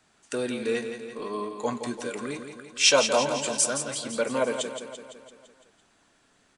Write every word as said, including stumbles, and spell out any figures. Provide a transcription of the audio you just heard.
stările uh, computerului, shutdown, ce înseamnă hibernare.